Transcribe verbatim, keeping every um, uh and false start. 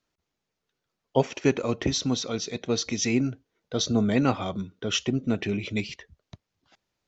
Oft wird Autismus als etwas gesehen, das nur Männer haben, das stimmt natürlich nicht.